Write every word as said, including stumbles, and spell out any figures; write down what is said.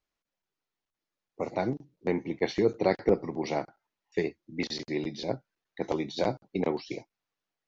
Per tant, la implicació tracta de proposar, fer, visibilitzar, catalitzar i negociar.